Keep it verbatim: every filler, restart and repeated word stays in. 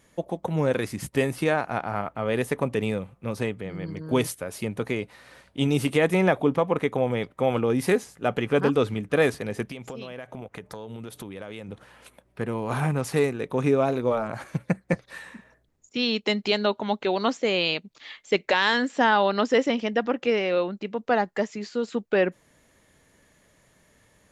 poco como de resistencia a, a- a ver ese contenido. No sé, me, me- me Mm, cuesta. Siento que... Y ni siquiera tienen la culpa porque como me, como me lo dices, la película es del ajá, dos mil tres. En ese tiempo no sí. era como que todo el mundo estuviera viendo. Pero, ah, no sé, le he cogido algo a... Sí, te entiendo, como que uno se, se cansa o no sé, se engenta porque de un tiempo para acá se hizo súper